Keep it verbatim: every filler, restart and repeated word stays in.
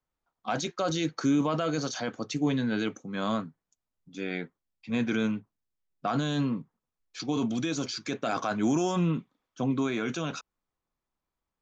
아직까지 그 바닥에서 잘 버티고 있는 애들 보면 이제 걔네들은 나는 죽어도 무대에서 죽겠다 약간 요런 정도의 열정을